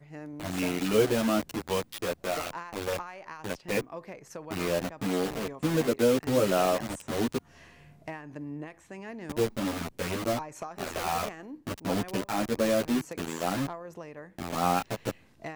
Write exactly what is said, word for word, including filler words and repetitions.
אני לא יודע מה התשובות שאתה הולך לתת, כי אנחנו רוצים לדבר פה על המשמעות And the next thing I knew, I saw his face again when I woke up six hours later.